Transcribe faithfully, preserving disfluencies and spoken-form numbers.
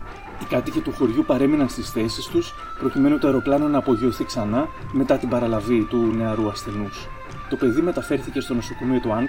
Οι κάτοικοι του χωριού παρέμειναν στις θέσεις τους προκειμένου το αεροπλάνο να απογειωθεί ξανά μετά την παραλαβή του νεαρού ασθενούς. Το παιδί μεταφέρθηκε στο νοσοκομείο του Άνκ